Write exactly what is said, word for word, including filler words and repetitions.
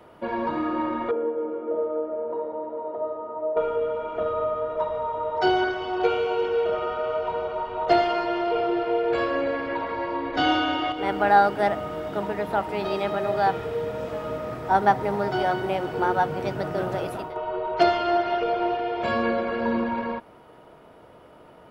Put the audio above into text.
मैं बड़ा होकर कंप्यूटर सॉफ्टवेयर इंजीनियर बनूंगा और मैं अपने मुल्क की अपने माँ बाप की खिदमत करूंगा इसी